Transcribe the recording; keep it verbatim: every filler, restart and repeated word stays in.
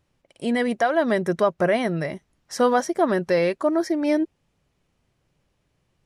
inevitablemente tú aprendes. So, básicamente es conocimiento